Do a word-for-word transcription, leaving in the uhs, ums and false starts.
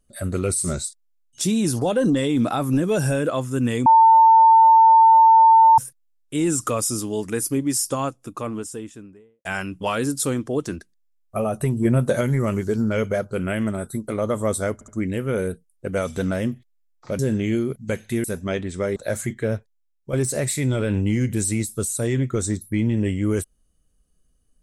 and the listeners. Geez, what a name. I've never heard of the name. Is Goss's World? Let's maybe start the conversation there. And why is it so important? Well, I think you're not the only one who didn't know about the name, and I think a lot of us hoped we never heard about the name. But a new bacteria that made its way to Africa. Well, it's actually not a new disease per se, because it's been in the U S